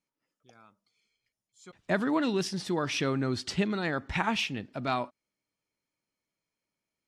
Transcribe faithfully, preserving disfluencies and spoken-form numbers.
Everyone who listens to our show knows Tim and I are passionate about